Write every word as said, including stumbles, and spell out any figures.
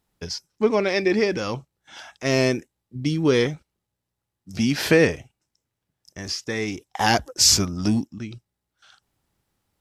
We're going to end it here, though. And beware, be fair, and stay absolutely